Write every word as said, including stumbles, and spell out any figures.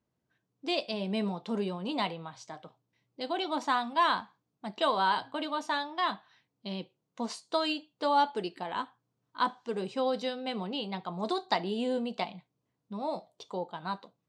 で、えー、メモを取るようになりましたと。で、ゴリゴさんが、まあ、今日はゴリゴさんが、えー、ポストイットアプリからApple標準メモになんか戻った理由みたいなのを聞こうかなと